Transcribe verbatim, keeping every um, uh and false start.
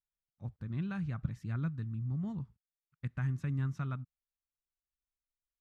obtenerlas y apreciarlas del mismo modo. Estas enseñanzas las